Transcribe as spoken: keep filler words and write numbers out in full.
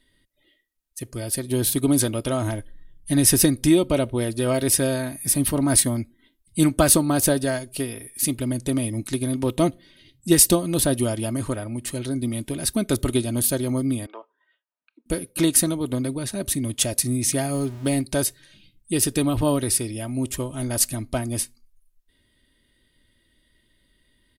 Se puede hacer. Yo estoy comenzando a trabajar en ese sentido para poder llevar esa, esa información en un paso más allá que simplemente medir un clic en el botón. Y esto nos ayudaría a mejorar mucho el rendimiento de las cuentas, porque ya no estaríamos midiendo clics en el botón de WhatsApp, sino chats iniciados, ventas, y ese tema favorecería mucho a las campañas.